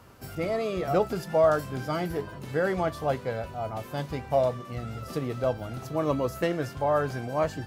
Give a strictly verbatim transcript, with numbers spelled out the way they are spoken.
Danny built this bar, designed it very much like a, an authentic pub in the city of Dublin. It's one of the most famous bars in Washington.